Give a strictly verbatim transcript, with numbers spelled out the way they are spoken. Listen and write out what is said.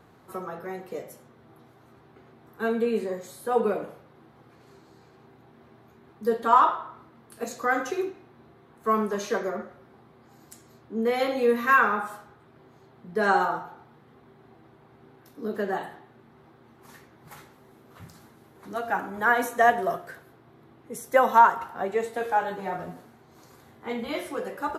for my grandkids. And these are so good. The top is crunchy from the sugar. And then you have the, look at that. Look how nice that look. It's still hot. I just took out of the oven. And this with a cup of